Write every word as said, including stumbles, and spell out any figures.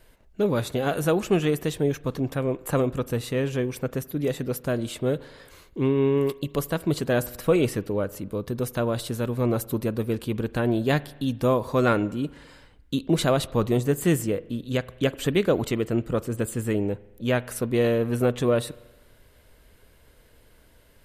No właśnie, a załóżmy, że jesteśmy już po tym całym, całym procesie, że już na te studia się dostaliśmy i postawmy się teraz w twojej sytuacji, bo ty dostałaś się zarówno na studia do Wielkiej Brytanii, jak i do Holandii i musiałaś podjąć decyzję. I jak, jak przebiegał u ciebie ten proces decyzyjny? Jak sobie wyznaczyłaś...